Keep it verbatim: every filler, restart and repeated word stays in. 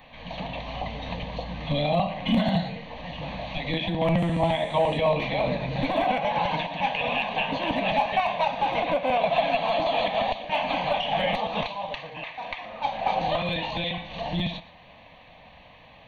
Well, I guess you're wondering why I called y'all together. Well, they say you